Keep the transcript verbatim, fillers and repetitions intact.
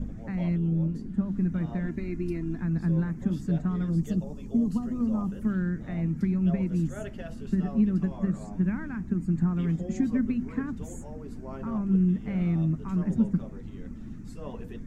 um, talking about um, their baby and, and, and so lactose intolerance, and you know, whether or not for um, for young now, babies that you know that, this, that are lactose intolerant, the should there be caps on um, on I suppose the So if it